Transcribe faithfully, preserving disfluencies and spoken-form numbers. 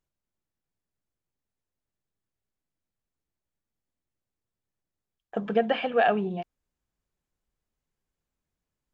طب بجد حلوة قوي يعني.